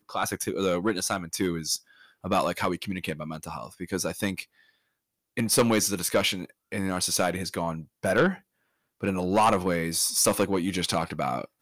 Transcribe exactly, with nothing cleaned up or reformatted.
classic two, the written assignment two is about like how we communicate about mental health, because I think in some ways the discussion in our society has gone better, but in a lot of ways, stuff like what you just talked about